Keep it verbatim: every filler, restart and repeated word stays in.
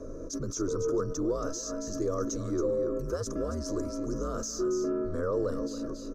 Investments are as important to us as they are to you. Invest wisely with us. Merrill Lynch.